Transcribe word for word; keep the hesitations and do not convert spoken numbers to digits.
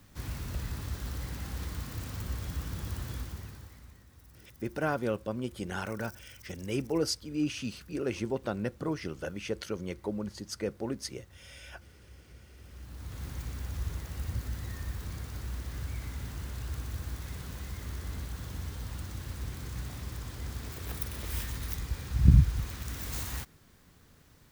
Vyprávěl paměti národa, že nejbolestivější chvíle života neprožil ve vyšetřovně komunistické policie.